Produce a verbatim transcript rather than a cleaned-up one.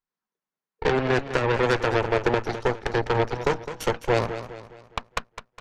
Ehun eta berrogeita hamar matematiko eta informatiko sortua da.